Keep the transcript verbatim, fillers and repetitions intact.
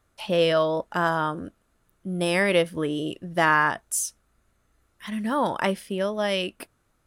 pale um, narratively that, I don't know, I feel like